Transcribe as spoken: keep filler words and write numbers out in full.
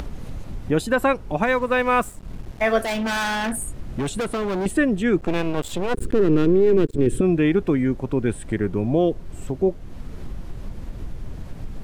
吉田さん、おはようございます。おはようございます。吉田さんはにせんじゅうきゅうねんのしがつから浪江町に住んでいるということですけれども、そこ